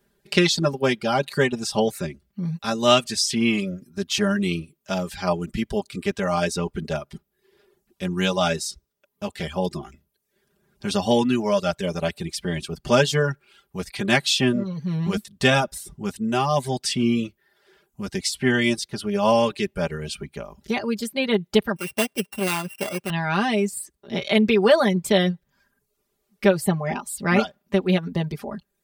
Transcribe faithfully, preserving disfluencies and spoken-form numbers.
Indication of the way God created this whole thing. Mm-hmm. I love just seeing the journey of how when people can get their eyes opened up and realize, okay, hold on. There's a whole new world out there that I can experience with pleasure, with connection, mm-hmm. with depth, with novelty, with experience, because we all get better as we go. Yeah, we just need a different perspective to, to open our eyes and be willing to go somewhere else, right? right? That we haven't been before.